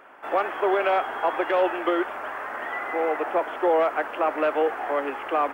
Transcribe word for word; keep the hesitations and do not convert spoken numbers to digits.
Once the winner of the Golden Boot for the top scorer at club level for his club.